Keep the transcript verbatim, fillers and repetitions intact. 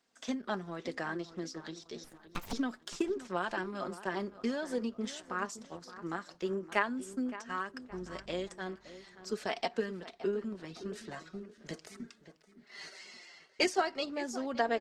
kennt man heute gar nicht mehr so richtig. Als ich noch Kind war, da haben wir uns da einen irrsinnigen Spaß draus gemacht, den ganzen Tag unsere Eltern zu veräppeln mit irgendwelchen flachen Witzen. Ist heute nicht mehr so, dabei